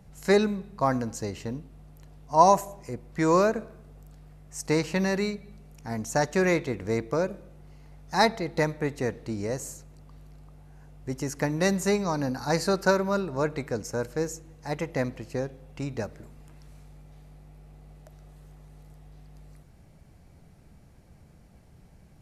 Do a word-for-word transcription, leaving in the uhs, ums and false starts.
film condensation of a pure stationary and saturated vapor at a temperature T s, which is condensing on an isothermal vertical surface at a temperature T w.